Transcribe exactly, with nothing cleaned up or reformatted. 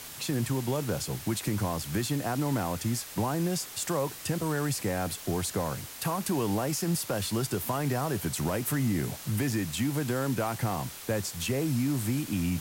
into a blood vessel, which can cause vision abnormalities, blindness, stroke, temporary scabs, or scarring. Talk to a licensed specialist to find out if it's right for you. Visit Juvederm dot com. That's J U V E